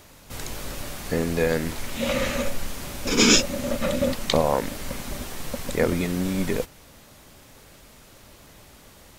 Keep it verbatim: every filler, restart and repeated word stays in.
And then, um, yeah, we're gonna need